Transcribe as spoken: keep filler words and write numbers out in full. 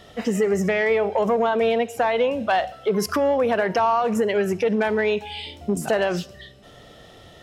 Because it was very overwhelming and exciting, but it was cool. We had our dogs and it was a good memory instead nice. of